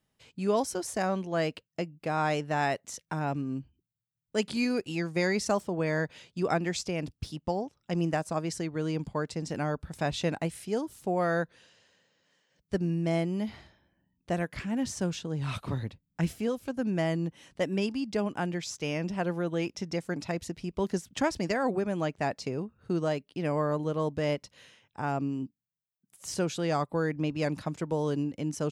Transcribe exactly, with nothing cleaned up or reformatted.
You also sound like a guy that, um, like you, you're very self-aware. You understand people. I mean, that's obviously really important in our profession. I feel for the men that are kind of socially awkward. I feel for the men that maybe don't understand how to relate to different types of people. Because trust me, there are women like that too, who like, you know, are a little bit um, socially awkward, maybe uncomfortable in, in social